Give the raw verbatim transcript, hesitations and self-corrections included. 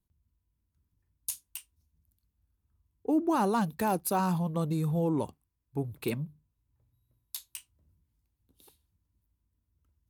Ụgbọala nke atọ ahụ nọ n'ihu ụlọ bụ nke m.